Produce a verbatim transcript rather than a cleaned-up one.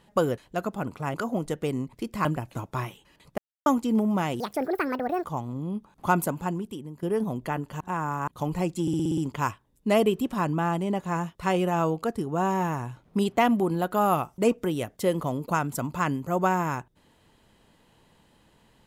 เปิดแล้วก็ผ่อนคลายก็คงจะเป็นทิศทางลำดับต่อไปแต่มองจีนมุมใหม่อยากชวนคุณผู้ฟังมาดูเรื่องของความสัมพันธ์มิตินึงคือเรื่องของการค้าของไทยจีนค่ะในอดีตที่ผ่านมาเนี่ยนะคะไทยเราก็ถือว่ามีแต้มบุญแล้วก็ได้เปรียบเชิงของความสัมพันธ์เพราะว่า